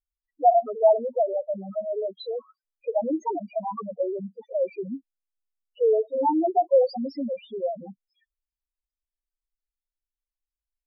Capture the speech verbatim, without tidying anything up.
La responsable que había tomado el hecho, que también se menciona como que bien se puede decir, que finalmente todos somos energía, ¿no?